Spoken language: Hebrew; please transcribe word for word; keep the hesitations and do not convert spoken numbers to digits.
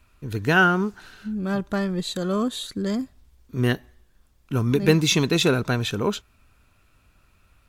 וגם... מ-אלפיים ושלוש ל... לא, בין תשעים ותשע ל-אלפיים ושלוש.